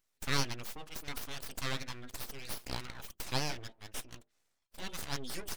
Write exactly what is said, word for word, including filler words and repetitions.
teilen. Wenn du Fotos machst für die Tage, dann möchtest du das gerne auch teilen mit Menschen. Und so habe ich einen YouTube